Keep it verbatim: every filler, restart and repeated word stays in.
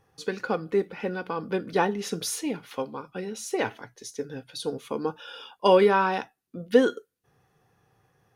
velkommen, det handler bare om, hvem jeg ligesom ser for mig, og jeg ser faktisk den her person for mig, og jeg ved